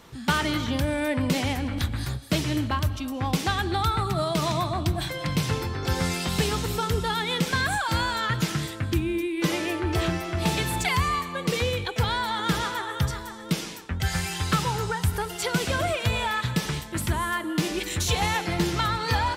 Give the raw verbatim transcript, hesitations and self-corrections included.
Body's yearning, thinking about you all night long. Feel the thunder in my heart beating, it's tearing me apart. I won't rest until you're here beside me, sharing my love.